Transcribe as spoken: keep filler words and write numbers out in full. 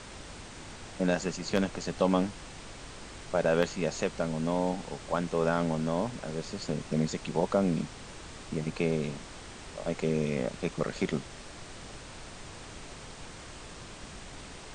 en las decisiones que se toman para ver si aceptan o no, o cuánto dan o no. A veces eh, también se equivocan y, y hay que hay que, hay que corregirlo.